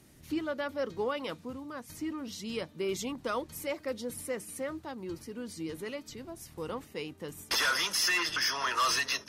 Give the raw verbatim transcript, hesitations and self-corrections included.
Fila da vergonha por uma cirurgia. Desde então, cerca de sessenta mil cirurgias eletivas foram feitas. Dia vinte e seis de junho, nós editamos